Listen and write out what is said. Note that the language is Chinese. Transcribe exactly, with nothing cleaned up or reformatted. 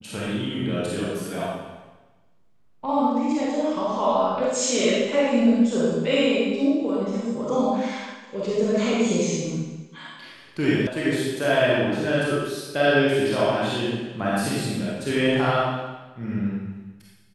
纯英语的这种资料。哦，那听起来真的好好啊！而且他还给你们准备中国那些活动，我觉得真的太贴心了。对，这个是在我现在就待的这个学校，我还是蛮庆幸的。这边它，嗯。